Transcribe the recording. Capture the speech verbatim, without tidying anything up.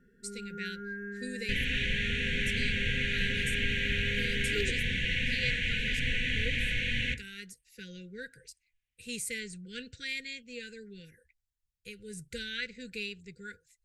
thing about who they teaches he and others both God's fellow workers. He says one planted, the other watered. It was God who gave the growth.